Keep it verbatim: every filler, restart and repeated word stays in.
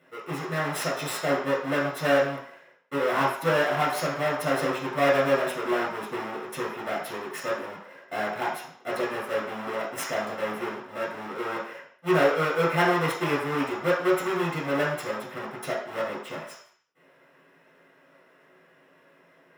is it now in such a state that long term it will have to have some privatisation applied? I know that's what Labour has been talking about to an extent, and uh, perhaps, I don't know if they'll be at the Scandinavian level, or, you know, or, or can all this be avoided? What, what do we need in the long term to kind of protect the N H S?